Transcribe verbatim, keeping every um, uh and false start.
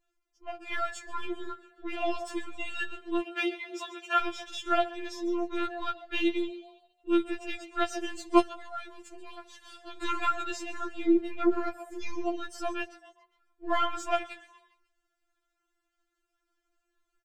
From the arch rival, we all tuned in at the blood babies on the couch, distracting this little bad blood baby. Luca takes precedence, but we were able to watch a good amount of this interview, and there were a few moments of it where I was like,